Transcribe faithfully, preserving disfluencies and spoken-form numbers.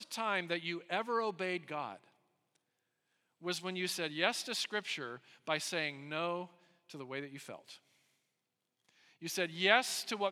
time that you ever obeyed God was when you said yes to Scripture by saying no to the way that you felt. You said yes to what